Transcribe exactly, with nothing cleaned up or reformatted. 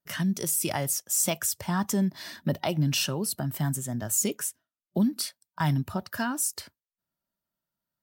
Bekannt ist sie als Sexpertin mit eigenen Shows beim Fernsehsender Six und einem Podcast.